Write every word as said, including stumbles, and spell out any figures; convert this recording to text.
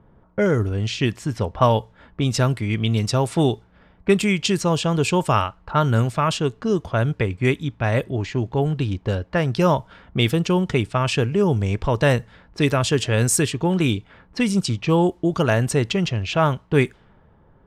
二轮式自走炮，并将于明年交付。根据制造商的说法，它能发射各款北约一百五十五公里的弹药，每分钟可以发射六枚炮弹，最大射程四十公里。最近几周，乌克兰在战场上对